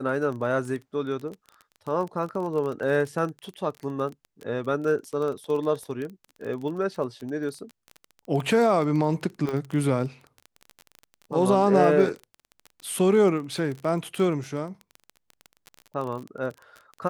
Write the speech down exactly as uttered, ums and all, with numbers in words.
aynen bayağı zevkli oluyordu. Tamam kankam o zaman. Ee, sen tut aklından. Ee, ben de sana sorular sorayım. Ee, bulmaya çalışayım. Ne diyorsun? Okey abi, mantıklı, güzel. O Tamam. zaman abi Ee, soruyorum, şey ben tutuyorum şu an. tamam. Ee,